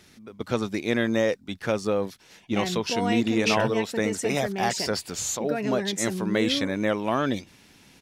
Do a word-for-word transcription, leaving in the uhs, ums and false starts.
because of the internet, because of, you know, and social boy, media and all of those things, they have access to so much information and they're learning.